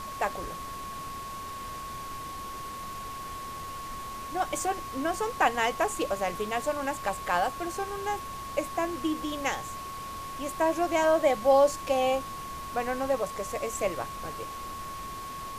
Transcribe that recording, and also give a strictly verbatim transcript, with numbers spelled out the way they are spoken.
obstáculo. No, son, no son tan altas, sí, o sea, al final son unas cascadas, pero son unas, están divinas. Y estás rodeado de bosque, bueno, no de bosque, es, es selva, más bien.